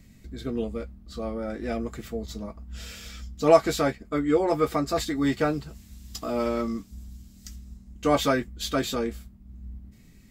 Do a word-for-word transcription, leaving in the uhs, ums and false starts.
He's going to love it. So uh, yeah, I'm looking forward to that. So like I say, hope you all have a fantastic weekend. Um, drive safe, stay safe.